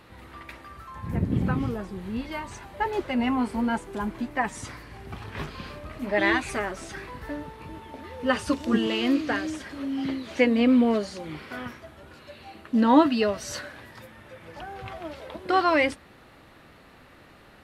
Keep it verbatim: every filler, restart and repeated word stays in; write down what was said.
Y aquí estamos las uvillas. También tenemos unas plantitas grasas. Las suculentas. Tenemos novios. Todo esto.